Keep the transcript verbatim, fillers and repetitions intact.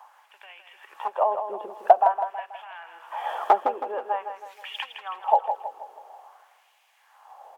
To ask them to abandon their plans. I think that they're extremely unpopular.